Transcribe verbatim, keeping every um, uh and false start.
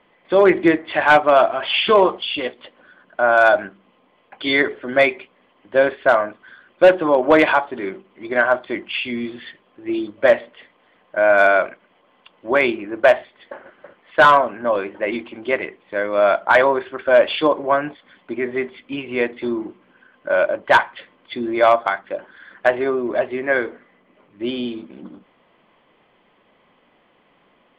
it's always good to have a, a short shift um, gear for make those sounds. First of all, what you have to do, you're going to have to choose the best uh, way, the best sound noise that you can get it. So uh, I always prefer short ones because it's easier to uh, adapt to the R factor. As you as you know, the